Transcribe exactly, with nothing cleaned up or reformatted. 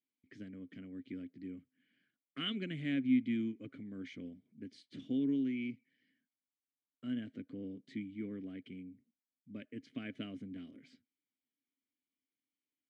because I know what kind of work you like to do. I'm going to have you do a commercial that's totally unethical to your liking, but it's five thousand dollars.